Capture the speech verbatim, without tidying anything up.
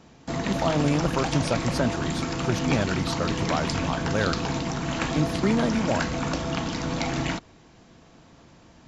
And finally, in the first and second centuries, Christianity started to rise in popularity. In three ninety-one,